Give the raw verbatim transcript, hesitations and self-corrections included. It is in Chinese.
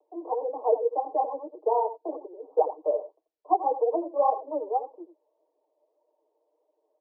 心疼你的孩子相较他是比较不理想的，他才不会说因为你要举